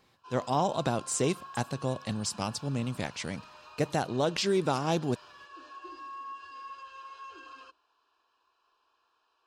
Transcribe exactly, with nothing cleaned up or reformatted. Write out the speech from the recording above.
They're all about safe, ethical, and responsible manufacturing. Get that luxury vibe with